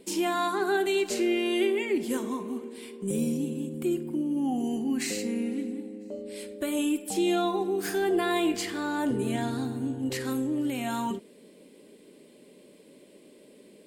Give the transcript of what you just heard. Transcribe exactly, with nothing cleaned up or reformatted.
家里只有你的故事，杯酒和奶茶酿成了